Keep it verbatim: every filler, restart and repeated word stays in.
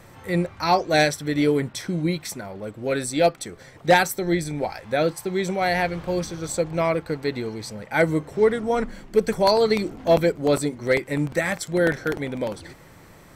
an Outlast video in two weeks now. Like, what is he up to? That's the reason why. That's the reason why I haven't posted a Subnautica video recently. I recorded one, but the quality of it wasn't great, and that's where it hurt me the most.